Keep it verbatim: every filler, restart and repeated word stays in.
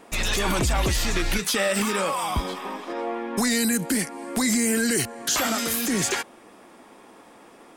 Never talking shit to get your heat up. We in it bit, we getting lit. Shout out the fist.